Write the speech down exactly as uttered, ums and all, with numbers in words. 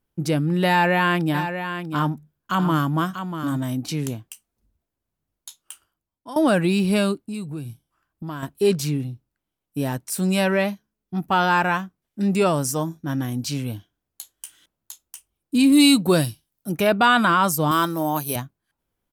njem nlegharị anya ama ama na Naịjirịa. O nwere ihe igwe ma ejiri ya tụnyere mpaghara ndị ọzọ na Naịjirịa. Ihu igwe nke ebe a na-azụ anụ ọhịa